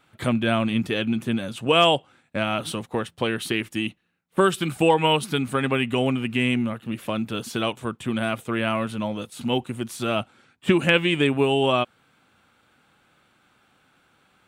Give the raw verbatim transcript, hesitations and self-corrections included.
come down into Edmonton as well. Uh, so, of course, player safety first and foremost. And for anybody going to the game, it can be fun to sit out for two and a half, three hours and all that smoke. If it's uh, too heavy, they will... Uh,